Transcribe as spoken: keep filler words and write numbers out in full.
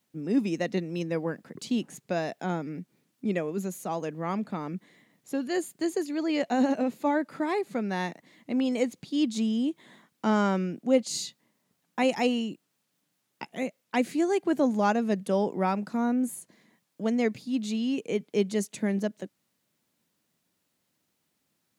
movie. That didn't mean there weren't critiques, but, um, you know, it was a solid rom-com. So this this is really a, a far cry from that. I mean, it's P G, um, which I, I I I feel like with a lot of adult rom-coms, when they're P G, it, it just turns up the